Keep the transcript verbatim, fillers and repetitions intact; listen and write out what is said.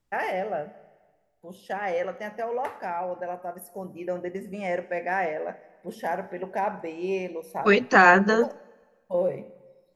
A ela, puxar ela, tem até o local onde ela estava escondida, onde eles vieram pegar ela, puxaram pelo cabelo, sabe? Coitada. Foi.